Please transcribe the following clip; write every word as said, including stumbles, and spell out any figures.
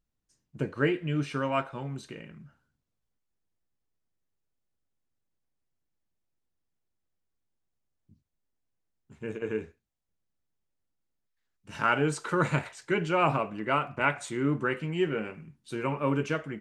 The Great New Sherlock Holmes Game. That is correct. Good job. You got back to breaking even. So you don't owe to Jeopardy